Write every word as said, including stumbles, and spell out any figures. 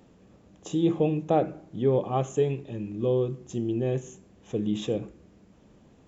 Chee Hong Tat Yeo Ah Seng and Low Jimenez Felicia